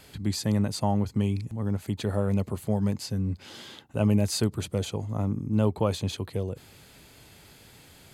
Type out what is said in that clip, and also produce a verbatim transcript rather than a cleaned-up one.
to be singing that song with me. We're going to feature her in the performance, and I mean, that's super special. Um, no question she'll kill it.